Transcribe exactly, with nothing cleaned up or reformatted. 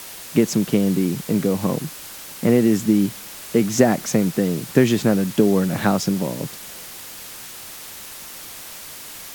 get some candy, and go home. And it is the exact same thing. There's just not a door and a house involved.